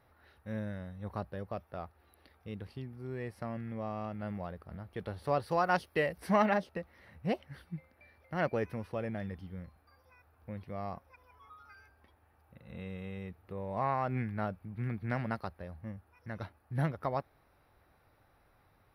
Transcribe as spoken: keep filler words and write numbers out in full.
うん、よかったよかった。えっと、ひずえさんは何もあれかな。ちょっと座、座らして、座らして。えなんだこれいつも座れないんだ、自分。こんにちは。えーっと、あー、うん、な、なんもなかったよ。うん。なんか、なんか変わっ